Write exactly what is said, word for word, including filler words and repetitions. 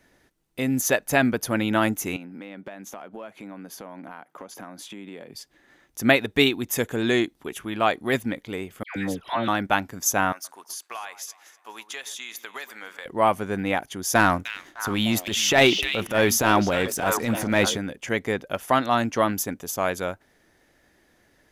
In September twenty nineteen, me and Ben started working on the song at Crosstown Studios. To make the beat, we took a loop, which we liked rhythmically, from this online bank of sounds called Splice, but we just used the rhythm of it rather than the actual sound. So we used the shape of those sound waves as information that triggered a frontline drum synthesizer.